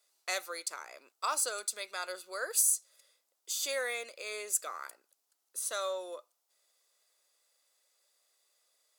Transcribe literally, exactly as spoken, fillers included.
Every time. Also, to make matters worse, Sharon is gone. So,